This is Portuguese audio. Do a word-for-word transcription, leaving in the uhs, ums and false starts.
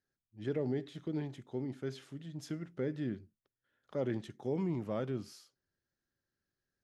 Geralmente, quando a gente come em fast food, a gente sempre pede. Claro, a gente come em vários.